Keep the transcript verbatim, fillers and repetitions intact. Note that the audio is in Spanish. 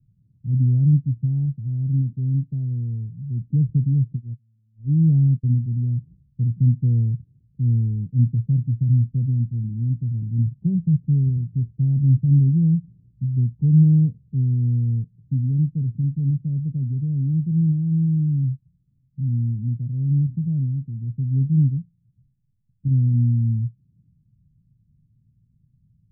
ayudaron quizás a darme cuenta de, de qué objetivos quería tener en la vida, cómo quería, por ejemplo, eh, empezar quizás mis propios emprendimientos de algunas cosas que, que estaba pensando yo, de cómo, eh, si bien, por ejemplo, en esa época yo todavía no terminaba mi, mi, mi carrera universitaria, que yo soy bioquímico, eh,